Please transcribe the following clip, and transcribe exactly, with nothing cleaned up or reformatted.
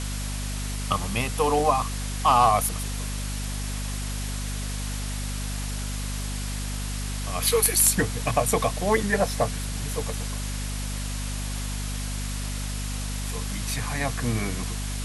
あのメトロはああすいません。あそうですよね。あそうか婚姻でらしたんですね。そうかそうか。そういち早く